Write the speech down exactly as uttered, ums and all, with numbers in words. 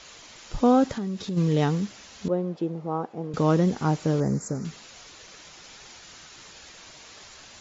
Paul Tan Kim Liang, Wen Jinhua, and Gordon Arthur Ransom.